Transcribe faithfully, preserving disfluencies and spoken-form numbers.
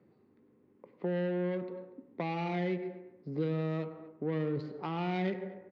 followed by the words I